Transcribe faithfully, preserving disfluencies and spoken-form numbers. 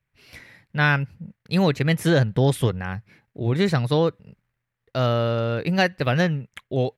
那因为我前面吃了很多笋啊，我就想说，呃，应该反正我